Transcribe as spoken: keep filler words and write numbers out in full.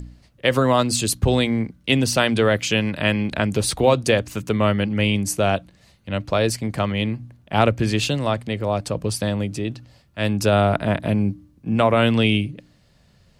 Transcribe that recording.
everyone's just pulling in the same direction, and, and the squad depth at the moment means that, you know, players can come in out of position like Nikolai Topor-Stanley did, and uh, and not only